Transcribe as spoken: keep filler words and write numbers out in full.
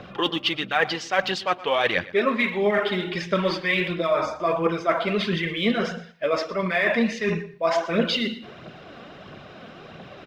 produtividade satisfatória. Pelo vigor que, que estamos vendo das lavouras aqui no sul de Minas, elas prometem ser bastante